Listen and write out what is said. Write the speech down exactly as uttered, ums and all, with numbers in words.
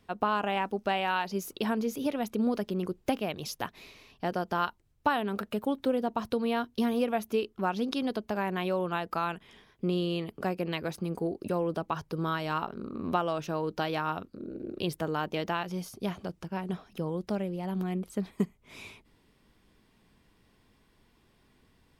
baareja, pubeja, siis ihan siis hirveästi muutakin niin kuin tekemistä. Ja tota, paljon on kaikkea kulttuuritapahtumia, ihan hirveästi, varsinkin no totta kai näin joulun aikaan, niin kaiken näköistä niin kuin joulutapahtumaa ja valoshowta ja installaatioita. Siis, ja totta kai, no joulutori vielä mainitsen.